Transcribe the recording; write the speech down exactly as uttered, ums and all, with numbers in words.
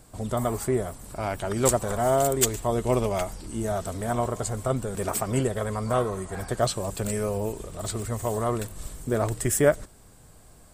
Junta de Andalucía, a Cabildo Catedral y Obispado de Córdoba y a, también a los representantes de la familia que ha demandado y que en este caso ha obtenido la resolución favorable de la justicia,